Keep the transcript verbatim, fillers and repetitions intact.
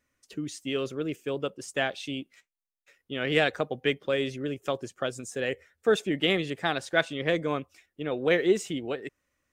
two steals, really filled up the stat sheet. You know, he had a couple big plays. You really felt his presence today. First few games, you're kind of scratching your head going, you know, where is he? What